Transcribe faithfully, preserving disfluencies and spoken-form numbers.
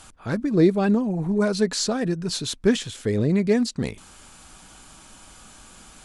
I believe I know who has excited the suspicious feeling against me.